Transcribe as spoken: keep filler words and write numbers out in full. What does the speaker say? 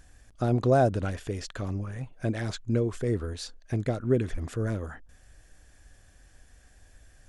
I'm glad that I faced Conway and asked no favors and got rid of him forever.